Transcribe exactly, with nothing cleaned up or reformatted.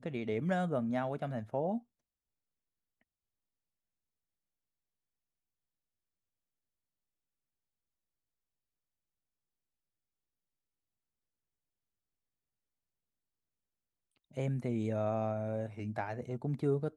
cái địa điểm đó gần nhau ở trong thành phố. Em thì ờ, hiện tại thì em cũng chưa có